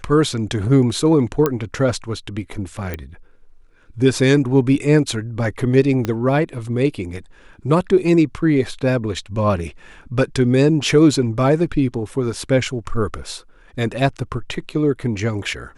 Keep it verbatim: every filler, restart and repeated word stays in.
person to whom so important a trust was to be confided. This end will be answered by committing the right of making it, not to any pre-established body, but to men chosen by the people for the special purpose, and at the particular conjuncture.